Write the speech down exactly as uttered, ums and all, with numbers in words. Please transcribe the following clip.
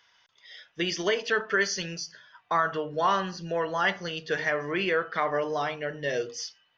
These later pressings are the ones more likely to have rear cover liner notes.